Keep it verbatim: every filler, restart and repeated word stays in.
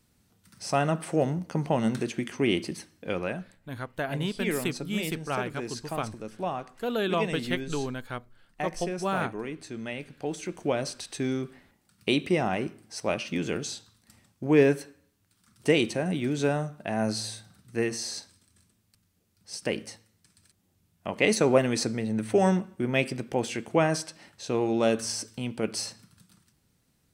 sign up form component that we created earlier นะครับแต่อันนี้เป็นสิบ ยี่สิบรายครับคุณผู้ฟังก็เลยลองไปเช็คดูนะครับก็พบว่า library to make a post request to เอ พี ไอ slash users with data user as this state. Okay, so when we submit in the form, we make the post request. So let's input